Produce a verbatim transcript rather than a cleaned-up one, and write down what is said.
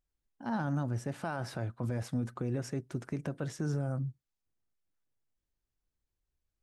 Ah, não, vai ser fácil. Eu converso muito com ele, eu sei tudo que ele tá precisando.